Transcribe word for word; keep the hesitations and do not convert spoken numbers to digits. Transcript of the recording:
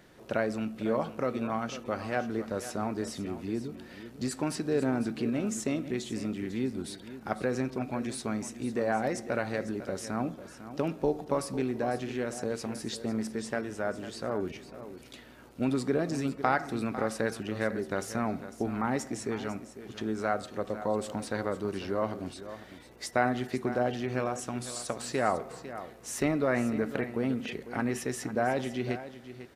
Traz um pior prognóstico à reabilitação desse indivíduo, desconsiderando que nem sempre estes indivíduos apresentam condições ideais para a reabilitação, tampouco possibilidade de acesso a um sistema especializado de saúde. Um dos grandes impactos no processo de reabilitação, por mais que sejam utilizados protocolos conservadores de órgãos, está na dificuldade de relação social, sendo ainda frequente a necessidade de